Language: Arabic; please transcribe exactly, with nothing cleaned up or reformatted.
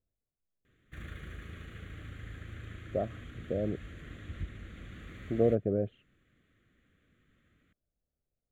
صح. جامد. دورك يا باشا.